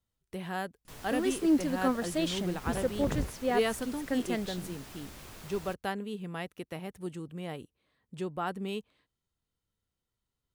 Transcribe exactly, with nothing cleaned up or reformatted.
اتحاد عربی اتحاد الجنوب العربی ریاستوں کی ایک تنظیم تھی جو برطانوی حمایت کے تحت وجود میں آئی، جو بعد میں